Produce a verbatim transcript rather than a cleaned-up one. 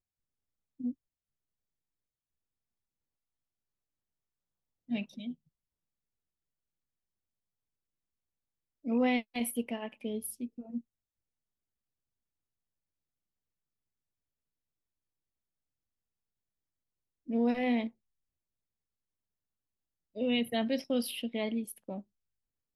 Ok. Ouais, c'est caractéristique. Ouais. Ouais, ouais, c'est un peu trop surréaliste, quoi.